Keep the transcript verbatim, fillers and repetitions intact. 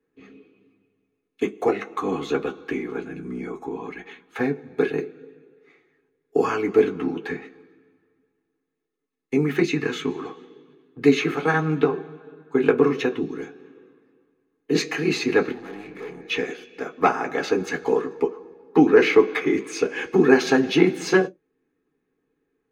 E qualcosa batteva nel mio cuore, febbre o ali perdute. E mi feci da solo, decifrando quella bruciatura. E scrissi la prima riga incerta, vaga, senza corpo, pura sciocchezza, pura saggezza